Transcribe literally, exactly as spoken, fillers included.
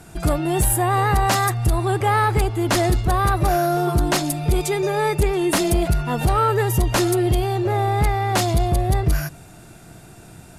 Comme ça, ton regard et tes belles paroles, et tu me disais, avant ne sont plus les mêmes.